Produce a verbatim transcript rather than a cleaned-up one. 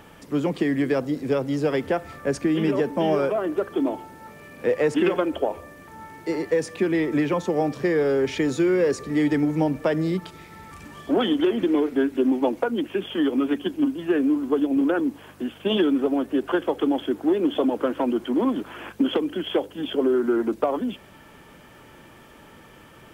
L'explosion qui a eu lieu vers, vers dix heures quinze, est-ce que immédiatement... dix heures vingt exactement. Est-ce dix heures vingt-trois. Est-ce que les, les gens sont rentrés euh, chez eux? Est-ce qu'il y a eu des mouvements de panique? Oui, il y a eu des, des, des mouvements de panique, c'est sûr. Nos équipes nous le disaient, nous le voyons nous-mêmes. Ici, nous avons été très fortement secoués. Nous sommes en plein centre de Toulouse. Nous sommes tous sortis sur le, le, le parvis.